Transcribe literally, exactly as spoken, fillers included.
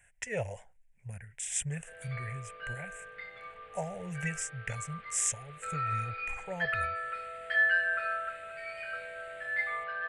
Still, muttered Smith under his breath, all this doesn't solve the real problem.